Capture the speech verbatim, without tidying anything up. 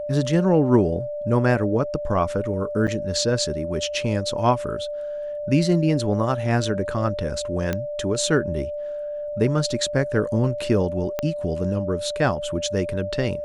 As a general rule, no matter what the profit or urgent necessity which chance offers, these Indians will not hazard a contest when, to a certainty, they must expect their own killed will equal the number of scalps which they can obtain.